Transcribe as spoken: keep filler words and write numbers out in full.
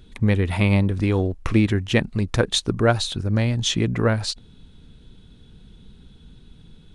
The mitted hand of the old pleader gently touched the breast of the man she addressed.